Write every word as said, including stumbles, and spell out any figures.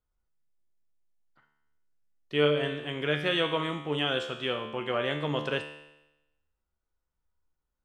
Tío, en, en Grecia yo comí un puñado de eso, tío, porque valían como tres